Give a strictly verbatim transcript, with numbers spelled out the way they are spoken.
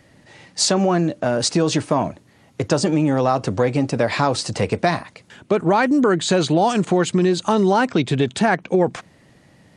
Someone uh, steals your phone. It doesn't mean you're allowed to break into their house to take it back. But Reidenberg says law enforcement is unlikely to detect or